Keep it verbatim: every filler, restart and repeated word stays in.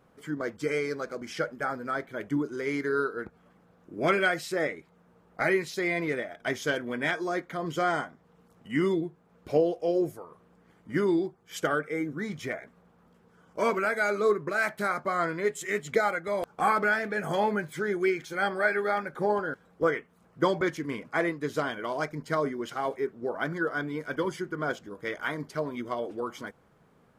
through my day and like I'll be shutting down tonight. Can I do it later? Or what did I say? I didn't say any of that. I said when that light comes on, you pull over. You start a regen. Oh, but I got a load of blacktop on and it's it's got to go. Oh, but I ain't been home in three weeks and I'm right around the corner. Look it. Don't bitch at me. I didn't design it. All I can tell you is how it works. I'm here. I'm the, I don't shoot the messenger, okay? I am telling you how it works. And I,